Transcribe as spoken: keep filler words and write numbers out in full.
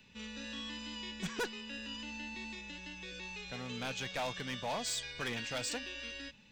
Kind of a magic alchemy boss. Pretty interesting.